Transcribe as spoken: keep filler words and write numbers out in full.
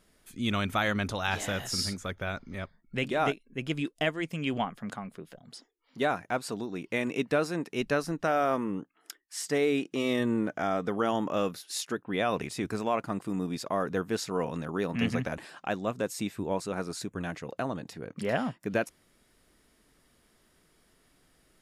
you know, environmental assets yes. and things like that. Yep. They, yeah. they they give you everything you want from Kung Fu films. Yeah, absolutely. And it doesn't it doesn't um stay in uh, the realm of strict reality too, because a lot of Kung Fu movies are they're visceral and they're real and things mm-hmm. like that. I love that Sifu also has a supernatural element to it. Yeah. That's